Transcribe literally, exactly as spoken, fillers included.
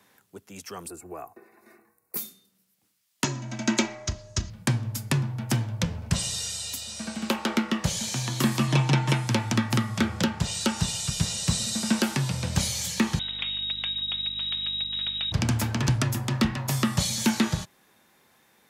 with these drums as well.